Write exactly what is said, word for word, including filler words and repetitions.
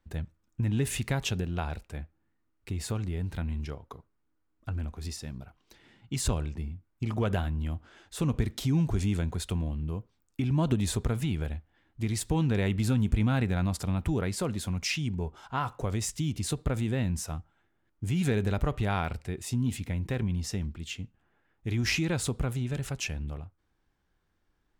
nell'efficacia dell'arte che i soldi entrano in gioco. Almeno così sembra. I soldi, il guadagno, sono per chiunque viva in questo mondo il modo di sopravvivere, di rispondere ai bisogni primari della nostra natura. I soldi sono cibo, acqua, vestiti, sopravvivenza. Vivere della propria arte significa, in termini semplici, riuscire a sopravvivere facendola.